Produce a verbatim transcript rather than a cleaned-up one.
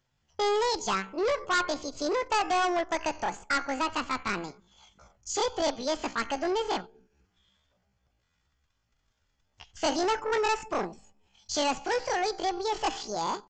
Legea nu poate fi ținută de omul păcătos, acuzația Satanei. Ce trebuie să facă Dumnezeu? Să vină cu un răspuns. Și răspunsul lui trebuie să fie